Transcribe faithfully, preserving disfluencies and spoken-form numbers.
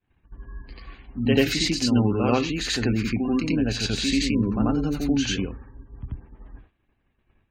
Dèficits neurològics que dificultin l'exercici normal de la funció.